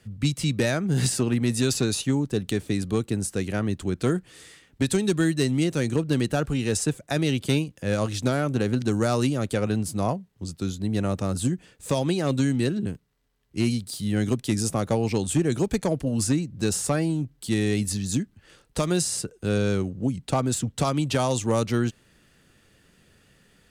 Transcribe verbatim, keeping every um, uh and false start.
B T B A M sur les médias sociaux tels que Facebook, Instagram et Twitter. Between the Buried Enemy est un groupe de métal progressif américain euh, originaire de la ville de Raleigh, en Caroline du Nord, aux États-Unis bien entendu, formé en deux mille et qui est un groupe qui existe encore aujourd'hui. Le groupe est composé de cinq euh, individus. Thomas, euh, oui, Thomas ou Tommy Giles Rogers,